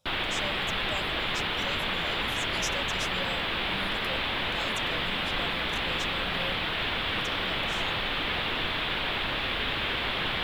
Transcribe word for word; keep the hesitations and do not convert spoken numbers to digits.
persoon met een beperking in zijn omgeving heeft, is dat dus weer moeilijker bij te komen als je dan wordt gewezen door iemand anders.